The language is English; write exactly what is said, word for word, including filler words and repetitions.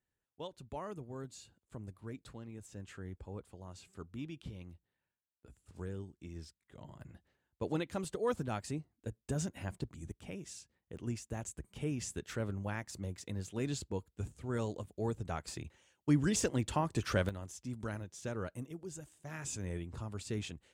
Well, to borrow the words from the great twentieth century poet-philosopher B B King, the thrill is gone. But when it comes to orthodoxy, that doesn't have to be the case. At least that's the case that Trevin Wax makes in his latest book, The Thrill of Orthodoxy. We recently talked to Trevin on Steve Brown, et cetera, and it was a fascinating conversation.